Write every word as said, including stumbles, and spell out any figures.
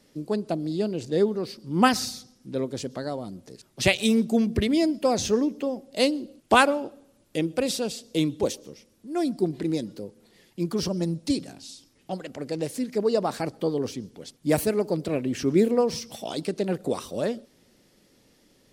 cincuenta millones de euros más de lo que se pagaba antes. O sea, incumplimiento absoluto en paro, empresas e impuestos. No incumplimiento, incluso mentiras. Hombre, porque decir que voy a bajar todos los impuestos y hacer lo contrario y subirlos, jo, hay que tener cuajo, ¿eh?